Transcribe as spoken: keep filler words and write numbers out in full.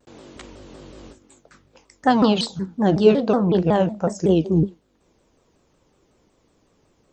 Конечно, надежда умиляет последней.